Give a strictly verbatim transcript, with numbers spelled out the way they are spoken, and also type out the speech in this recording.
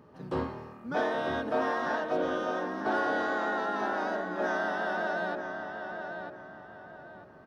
Manhattan.